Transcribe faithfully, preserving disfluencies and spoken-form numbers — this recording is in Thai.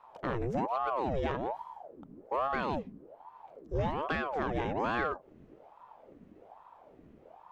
อ่านหนังสือที่ไม่ดีหรือยังและอ่านข่าวใหญ่ไหม